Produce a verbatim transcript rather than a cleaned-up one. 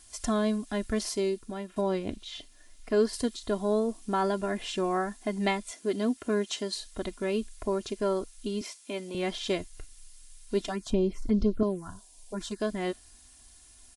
This time I pursued my voyage, coasted the whole Malabar shore, had met with no purchase but a great Portugal East India ship, which I chased into Goa, where she got out.